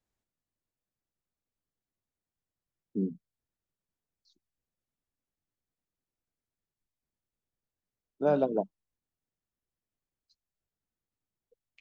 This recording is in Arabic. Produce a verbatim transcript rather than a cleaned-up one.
مم. لا لا لا.